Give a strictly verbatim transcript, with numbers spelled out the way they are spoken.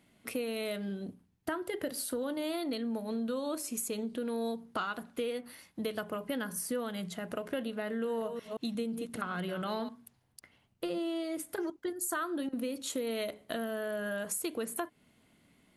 che mh, tante persone nel mondo si sentono parte della propria nazione, cioè proprio a livello identitario, no? E stavo pensando invece eh, se questa